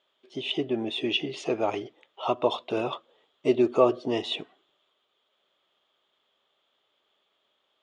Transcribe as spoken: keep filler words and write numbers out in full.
Rectifié de Monsieur Gilles Savary, rapporteur, et de coordination.